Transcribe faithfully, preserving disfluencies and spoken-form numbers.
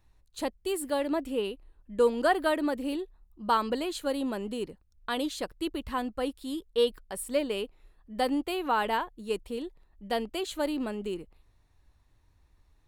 छत्तीसगडमध्ये डोंगरगडमधील बांबलेश्वरी मंदिर आणि शक्तिपीठांपैकी एक असलेले दंतेवाडा येथील दंतेश्वरी मंदिर